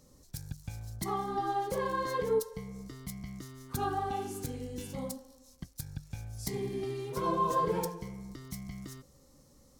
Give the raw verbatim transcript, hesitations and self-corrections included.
Christ is born. Sing hallelujah.